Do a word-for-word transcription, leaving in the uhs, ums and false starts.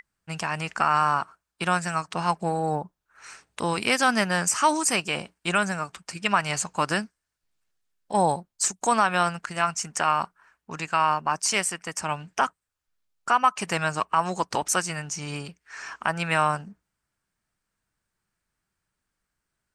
게 아닐까, 이런 생각도 하고, 또 예전에는 사후세계, 이런 생각도 되게 많이 했었거든? 어, 죽고 나면 그냥 진짜 우리가 마취했을 때처럼 딱 까맣게 되면서 아무것도 없어지는지, 아니면,